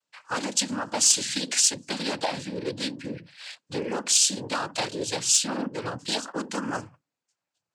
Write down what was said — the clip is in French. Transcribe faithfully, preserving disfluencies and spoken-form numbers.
relativement pacifique, cette période a vu le début de l'occidentalisation de l'Empire ottoman.